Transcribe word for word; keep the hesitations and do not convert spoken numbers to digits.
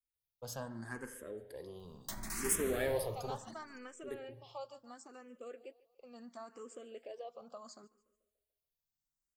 مثلا هدف او يعني وصل معايا وصلت له. فمثلا مثلا انت حاطط مثلا تارجت ان انت هتوصل لكذا فانت وصلت.